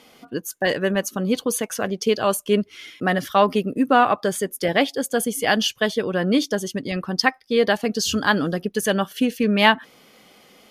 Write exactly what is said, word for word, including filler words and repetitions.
Jetzt bei, wenn wir jetzt von Heterosexualität ausgehen, meine Frau gegenüber, ob das jetzt der Recht ist, dass ich sie anspreche oder nicht, dass ich mit ihr in Kontakt gehe, da fängt es schon an. Und da gibt es ja noch viel, viel mehr